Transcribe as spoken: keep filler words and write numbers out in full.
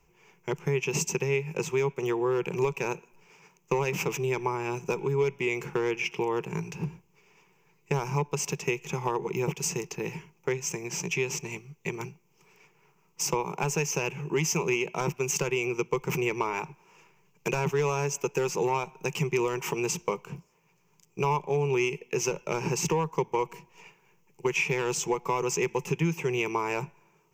I pray just today as we open your word and look at the life of Nehemiah that we would be encouraged, Lord, and yeah, help us to take to heart what you have to say today. Praise things in Jesus' name, amen. So as I said, recently I've been studying the book of Nehemiah, and I've realized that there's a lot that can be learned from this book. Not only is it a historical book which shares what God was able to do through Nehemiah,